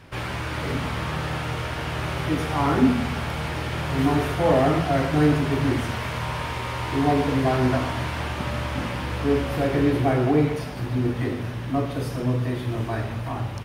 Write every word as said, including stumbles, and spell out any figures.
This arm and my forearm are at ninety degrees. We want them lined up. So I can use my weight to do it, not just the rotation of my arm.